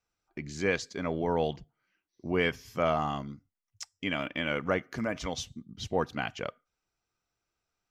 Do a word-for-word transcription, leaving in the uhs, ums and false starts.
exist in a world with, um, you know, in a right conventional sports matchup.